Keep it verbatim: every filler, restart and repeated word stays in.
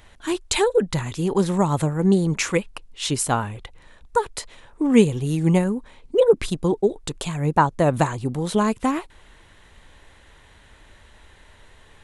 "I told Daddy it was rather a mean trick," she sighed. "But really, you know, new people ought to carry about their valuables like that."